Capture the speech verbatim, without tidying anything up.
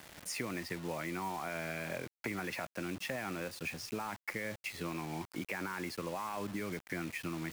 se vuoi, no? Eh, prima le chat non c'erano, adesso c'è Slack, ci sono i canali solo audio che prima non ci sono mai